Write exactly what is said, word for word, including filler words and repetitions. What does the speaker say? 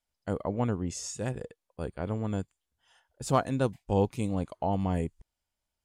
I, I want to reset it. Like, I don't want to. So I end up bulking like all my